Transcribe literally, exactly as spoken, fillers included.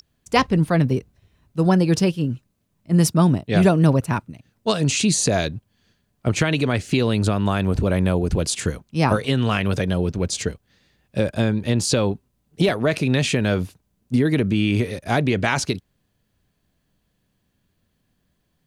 step in front of the, the one that you're taking in this moment. Yeah. You don't know what's happening. Well, and she said, I'm trying to get my feelings on line with what I know with what's true. Yeah. Or in line with I know with what's true. Uh, um, and so, yeah, recognition of you're going to be, I'd be a basket